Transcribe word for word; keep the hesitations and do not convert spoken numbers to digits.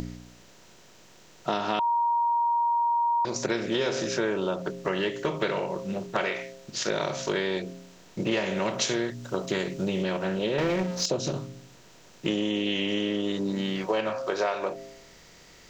Ajá, esos tres días hice el proyecto, pero no paré. O sea, fue día y noche, creo que ni me bañé. Y bueno, pues ya lo,